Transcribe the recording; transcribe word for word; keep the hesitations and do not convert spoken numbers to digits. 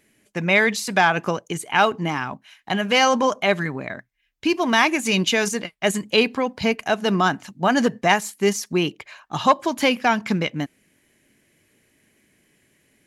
The Marriage Sabbatical is out now and available everywhere. People magazine chose it as an April pick of the month, one of the best this week, a hopeful take on commitment.